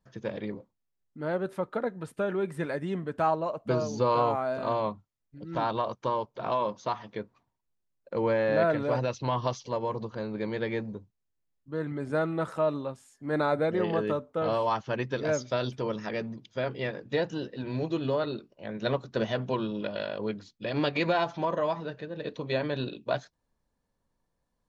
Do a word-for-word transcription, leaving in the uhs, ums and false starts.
تقريبا. ما بتفكرك بستايل ويجز القديم بتاع لقطة وبتاع بالظبط آه، اه. بتاع مم. لقطة وبتاع اه صح كده. لا وكان في لا، واحدة اسمها هصلة برضو كانت جميلة جدا. بالميزان نخلص من عداني هي وما دي اه، تقطرش. وعفاريت جامد. الاسفلت والحاجات دي فاهم يعني، ديت المود اللي هو ال- يعني اللي انا كنت بحبه الويجز، لما جه بقى في مرة واحدة كده لقيته بيعمل بقى